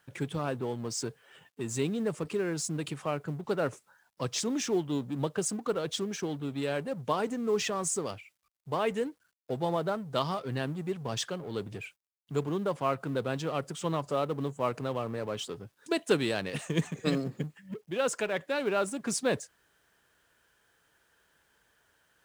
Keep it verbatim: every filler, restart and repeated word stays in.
Kötü hâlde olması, eee, zenginle fakir arasındaki farkın bu kadar f açılmış olduğu, bir makasın bu kadar açılmış olduğu bir yerde Biden'ın o şansı var. Biden, Obama'dan daha önemli bir başkan olabilir ve bunun da farkında. Bence artık son haftalarda bunun farkına varmaya başladı. Kısmet tabii yani. Hı. Biraz karakter, biraz da kısmet.